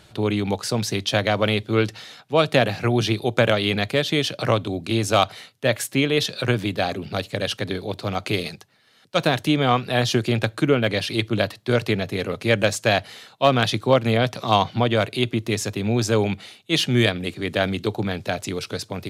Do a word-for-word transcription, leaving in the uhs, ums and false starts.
Tóriumok szomszédságában épült. Walter Rózsi operaénekes és Radó Géza textil és rövidáru nagykereskedő otthonaként. Tatár Tímea elsőként a különleges épület történetéről kérdezte Almási Kornélt, a Magyar Építészeti Múzeum és Műemlékvédelmi Dokumentációs Központ